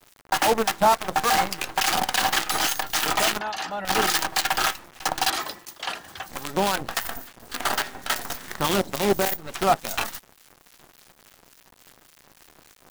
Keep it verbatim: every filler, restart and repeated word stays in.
over the top of the frame. We're coming out from underneath. And we're going to lift the whole back of the truck up.